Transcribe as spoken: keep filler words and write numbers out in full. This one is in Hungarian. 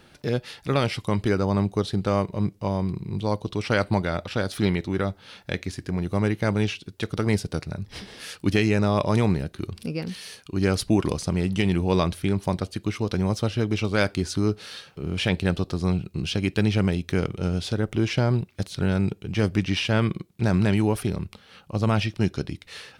Erre nagyon sokan példa van, amikor szinte a, a, a, az alkotó saját magá, a saját filmét újra elkészíti mondjuk Amerikában, és gyakorlatilag nézhetetlen. Ugye ilyen a, a Nyom nélkül. Igen. Ugye a Spurlos, ami egy gyönyörű holland film, fantasztikus volt a nyolcvanas években, és az elkészül, senki nem tudott azon segíteni, semmelyik szereplő sem, egyszerűen Jeff Bridges sem, nem, nem jó a film. Az a másik működik.